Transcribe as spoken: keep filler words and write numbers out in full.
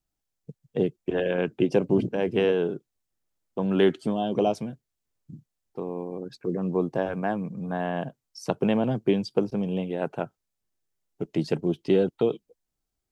एक टीचर पूछता है कि तुम लेट क्यों आए हो क्लास में। तो स्टूडेंट बोलता है, मैम मैं सपने में ना प्रिंसिपल से मिलने गया था। तो टीचर पूछती है, तो